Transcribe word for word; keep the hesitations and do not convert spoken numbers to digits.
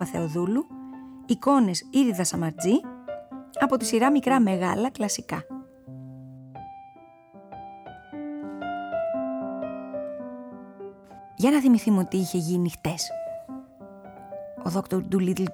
Παπαθεοδούλου, εικόνες Ήριδα Σαμαρτζή, από τη σειρά Μικρά Μεγάλα Κλασικά. Για να θυμηθούμε ότι είχε γίνει χτες. Ο δόκτωρ Ντουλίτλ